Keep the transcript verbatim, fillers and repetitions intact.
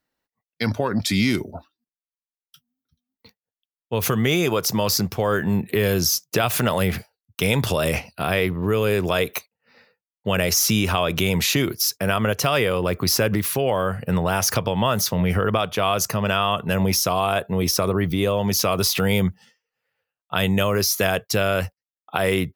important to you? Well, for me, what's most important is definitely gameplay. I really like when I see how a game shoots. And I'm going to tell you, like we said before, in the last couple of months, when we heard about Jaws coming out and then we saw it and we saw the reveal and we saw the stream, I noticed that uh, I